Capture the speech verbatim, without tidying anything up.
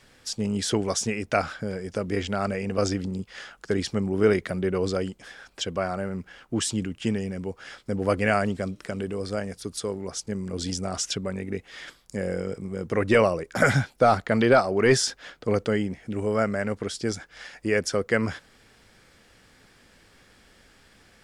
Snění jsou vlastně i ta, i ta běžná neinvazivní, o který jsme mluvili, kandidóza, třeba já nevím, ústní dutiny nebo, nebo vaginální kandidóza je něco, co vlastně mnozí z nás třeba někdy eh, prodělali. Ta Candida auris, tohleto její druhové jméno prostě je celkem